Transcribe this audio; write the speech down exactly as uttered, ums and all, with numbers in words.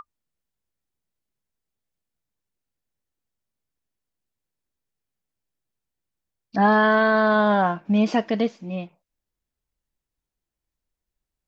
ああ、名作ですね。